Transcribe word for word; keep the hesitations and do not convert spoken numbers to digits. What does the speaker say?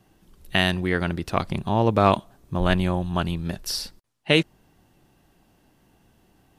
and we are going to be talking all about millennial money myths. Hey,